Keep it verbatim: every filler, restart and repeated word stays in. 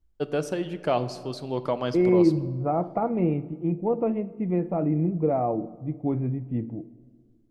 Até sair de carro, se fosse um local mais próximo. Exatamente. Enquanto a gente tivesse ali num grau de coisa de tipo